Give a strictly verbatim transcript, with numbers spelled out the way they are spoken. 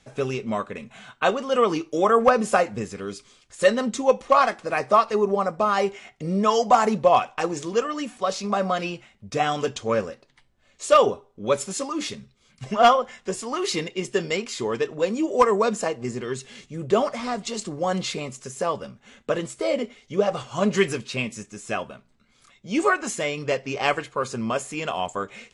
affiliate marketing. I would literally order website visitors, send them to a product that I thought they would want to buy, and nobody bought. I was literally flushing my money down the toilet. So, what's the solution? Well, the solution is to make sure that when you order website visitors, you don't have just one chance to sell them, but instead you have hundreds of chances to sell them. You've heard the saying that the average person must see an offer